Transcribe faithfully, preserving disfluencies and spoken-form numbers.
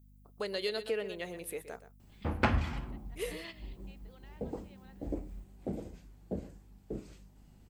Bueno, yo no quiero niños en mi fiesta.